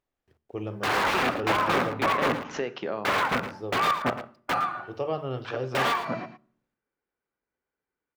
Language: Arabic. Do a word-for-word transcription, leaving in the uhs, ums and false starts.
كل ما كل ما حاجة خفيفة تساكي اه بالضبط. وطبعًا أنا مش عايز